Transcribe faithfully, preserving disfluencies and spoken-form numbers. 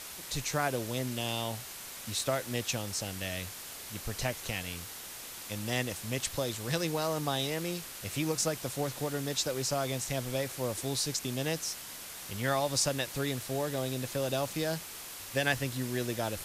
to try to win now. You start Mitch on Sunday. You protect Kenny. And then if Mitch plays really well in Miami, if he looks like the fourth quarter Mitch that we saw against Tampa Bay for a full sixty minutes, and you're all of a sudden at three and four going into Philadelphia, then I think you really got to